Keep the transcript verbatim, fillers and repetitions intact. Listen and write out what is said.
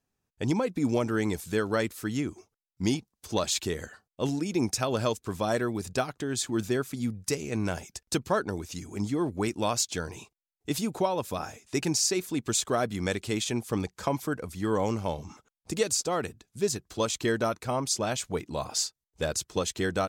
And you might be wondering if they're right for you. Meet PlushCare, a leading telehealth provider with doctors who are there for you day and night to partner with you in your weight loss journey. If you qualify, they can safely prescribe you medication from the comfort of your own home. To get started, visit plushcare.com slash weight loss. That's plushcare.com